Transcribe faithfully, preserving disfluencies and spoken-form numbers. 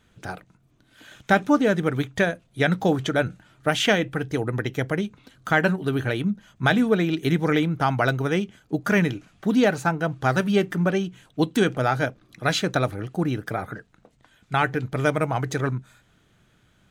தற்போதைய அதிபர் Victor யனுகோவிச்சுடன் Russia ஏற்படுத்திய உடன்படிக்கைப்படி கடன் உதவிகளையும் மலிவு விலையில் எரிபொருளையும் தாம் வழங்குவதை உக்ரைனில் புதிய அரசாங்கம் பதவியேற்கும் வரை ஒத்திவைப்பதாக ரஷ்ய தலைவர்கள் கூறியிருக்கிறார்கள். நாட்டின் பிரதமரும் அமைச்சர்களும்